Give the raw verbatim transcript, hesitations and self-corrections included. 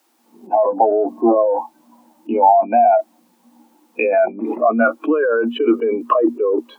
how the bubbles grow, you know, on that. And on that flare, it should have been pipe doped